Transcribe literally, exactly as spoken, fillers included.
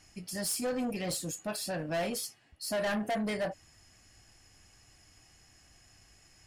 La fixació d'ingressos per serveis seran també de